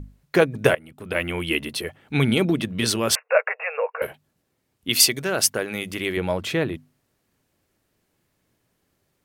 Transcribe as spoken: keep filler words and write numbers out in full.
Когда никуда не уедете? Мне будет без вас так одиноко». И всегда остальные деревья молчали,